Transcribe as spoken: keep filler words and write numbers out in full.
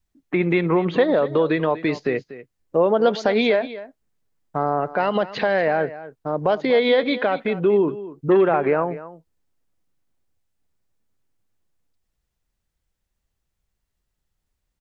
तीन दिन रूम से और दो दिन ऑफिस से, तो मतलब सही है। हाँ काम अच्छा है यार। हाँ बस यही है कि काफी दूर दूर आ गया हूँ।